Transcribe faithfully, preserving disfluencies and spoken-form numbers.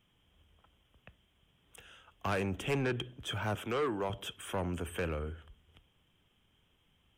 I intended to have no rot from the fellow.